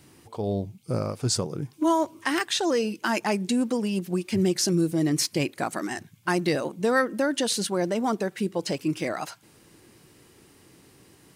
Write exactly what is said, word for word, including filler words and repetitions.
Uh, facility? Well, actually, I, I do believe we can make some movement in state government. I do. They're, they're just as aware. They want their people taken care of.